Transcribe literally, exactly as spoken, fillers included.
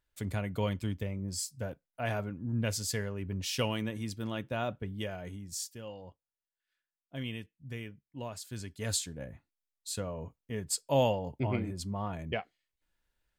and kind of going through things that I haven't necessarily been showing that he's been like that. But yeah, he's still, I mean, it, they lost Physick yesterday, so it's all mm-hmm. on his mind. Yeah.